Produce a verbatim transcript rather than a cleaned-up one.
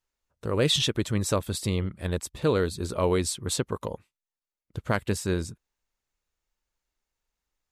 The relationship between self-esteem and its pillars is always reciprocal. The practice is